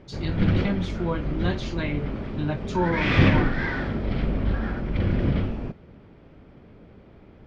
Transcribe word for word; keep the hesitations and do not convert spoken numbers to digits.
in the Chelmsford-Lechlade electoral ward.